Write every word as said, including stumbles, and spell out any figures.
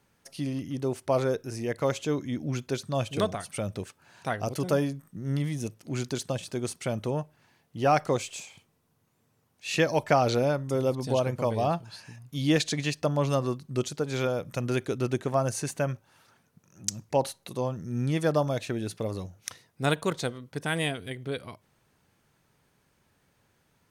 idą w parze z jakością i użytecznością no tak. sprzętów. Tak, A tutaj ten... nie widzę użyteczności tego sprzętu. Jakość się okaże, byleby była rynkowa. I jeszcze gdzieś tam można do, doczytać, że ten dedyk- dedykowany system pod to nie wiadomo, jak się będzie sprawdzał. No ale kurczę, pytanie jakby o...